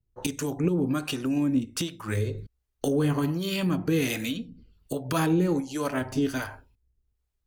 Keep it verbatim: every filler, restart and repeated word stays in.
itwok lobo ma kilwongo ni Tigray oweko nyinge maber ni obale oyot atika.